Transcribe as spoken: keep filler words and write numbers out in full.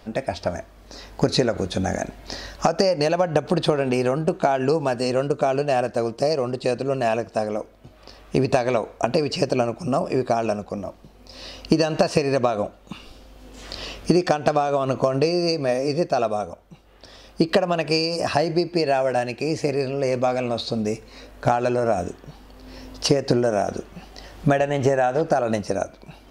అంటే కష్టమే కుర్చీలో కూర్చున్నా కానీ. అయితే నిలబడ్డప్పుడు చూడండి, ఈ రెండు కాళ్ళు మధ్య రెండు కాళ్ళు నేల తగులుతాయి, రెండు చేతులు నేలకు తగలవు. ఇవి తగలవు అంటే ఇవి చేతులు అనుకున్నాం, ఇవి కాళ్ళు అనుకున్నాం. ఇదంతా శరీర భాగం, ఇది కంఠ భాగం అనుకోండి, ఇది తల భాగం. ఇక్కడ మనకి హై బీపీ రావడానికి శరీరంలో ఏ భాగంలో వస్తుంది? కాళ్ళలో రాదు, చేతుల్లో రాదు, మెడ నుంచి రాదు, తల నుంచి రాదు.